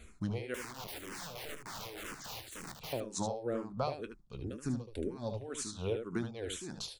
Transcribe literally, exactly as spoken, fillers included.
We made our paths all around about it, but nothing but the wild horses had ever been there since.